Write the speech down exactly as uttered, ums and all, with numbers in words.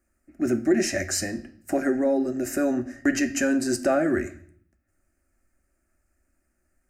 with a British accent for her role in the film Bridget Jones's Diary.